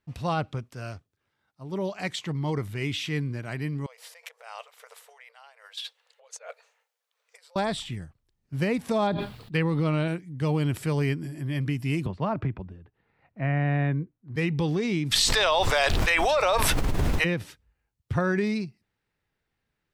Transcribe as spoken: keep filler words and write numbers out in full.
plot, but uh, a little extra motivation that I didn't really think about for the 49ers. What's that? Is last year. They thought they were going to go in Philly and, and, and beat the Eagles. A lot of people did. And they believe still that they would have if Purdy